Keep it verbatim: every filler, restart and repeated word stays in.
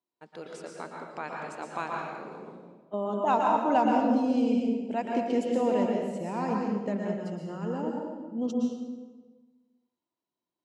turc să facă partea sau para acolo. Da, Fabula Mundi practic este o rețea internațională. Nu știu